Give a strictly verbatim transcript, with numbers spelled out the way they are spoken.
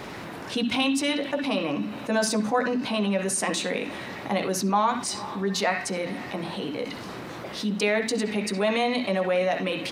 He painted a painting, the most important painting of the century, and it was mocked, rejected, and hated. He dared to depict women in a way that made